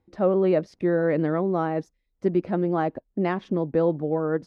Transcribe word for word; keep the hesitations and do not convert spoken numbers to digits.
totally obscure in their own lives to becoming like national billboards